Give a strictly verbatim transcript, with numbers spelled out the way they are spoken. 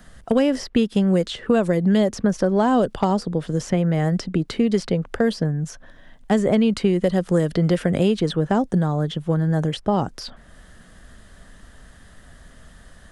a way of speaking which whoever admits must allow it possible for the same man to be two distinct persons, as any two that have lived in different ages without the knowledge of one another's thoughts.